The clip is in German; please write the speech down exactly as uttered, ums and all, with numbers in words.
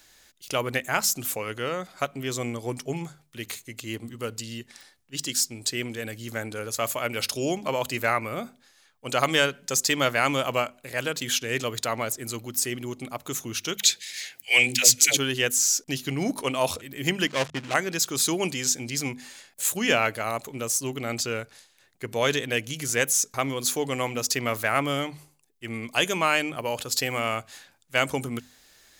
Ich glaube, in der ersten Folge hatten wir so einen Rundumblick gegeben über die wichtigsten Themen der Energiewende. Das war vor allem der Strom, aber auch die Wärme. Und da haben wir das Thema Wärme aber relativ schnell, glaube ich, damals in so gut zehn Minuten abgefrühstückt. Und das ist natürlich jetzt nicht genug. Und auch im Hinblick auf die lange Diskussion, die es in diesem Frühjahr gab, um das sogenannte Gebäudeenergiegesetz, haben wir uns vorgenommen, das Thema Wärme im Allgemeinen, aber auch das Thema Wärmepumpe mit